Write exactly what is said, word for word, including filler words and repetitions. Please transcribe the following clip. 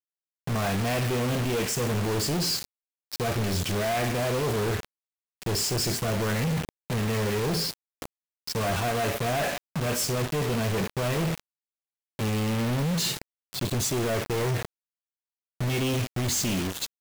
my Mad Villain D X seven voices, so I can just drag that over to Sussex Librarian, and there it is. So I highlight that, that's selected, then I hit play, and as you can see right there, MIDI received.